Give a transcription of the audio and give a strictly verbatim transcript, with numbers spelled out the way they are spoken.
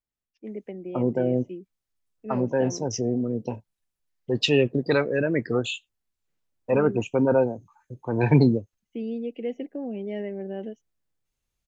A mí independiente y también, así. Y a me mí también gustaba se me mucho. hacía bien bonita. De hecho, yo creo que era, era mi crush. Era mi Mm, crush cuando era, cuando era niña. sí, yo quería ser como ella, de verdad.